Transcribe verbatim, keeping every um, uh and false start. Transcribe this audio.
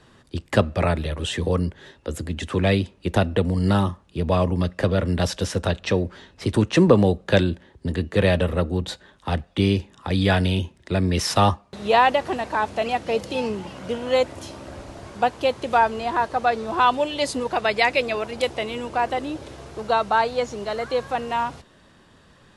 ይከበራል ያሉ ሲሆን በዝግጅቱ ላይ የታደሙና የበዓሉ መከበር እንዳስደሰታቸው ሴቶችን በመወከል ንግግር ያደረጉት አዴ አያኔ ለሜሳ ያደ ከነካፍተኒ አከይቲን ድረት በከቲ ባምኔ ሀከባኙ ሀሙልስ ኑ ከበጃከኛ ወርጀተኒ ኑ ካተኒ ዱጋ ባየ ሲንገለቴፈና